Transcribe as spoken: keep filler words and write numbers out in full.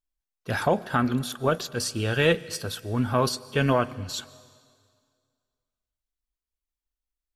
Der Haupthandlungsort der Serie ist das Wohnhaus der Nortons.